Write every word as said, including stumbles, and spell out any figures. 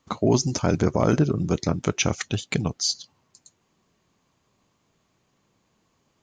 großen Teil bewaldet und wird landwirtschaftlich genutzt.